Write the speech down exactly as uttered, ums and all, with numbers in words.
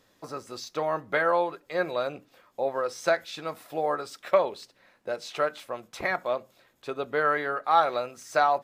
As the storm barreled inland over a section of Florida's coast that stretched from Tampa to the Barrier Islands south